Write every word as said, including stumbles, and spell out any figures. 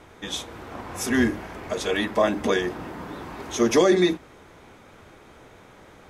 is through as a reed band play. So join me.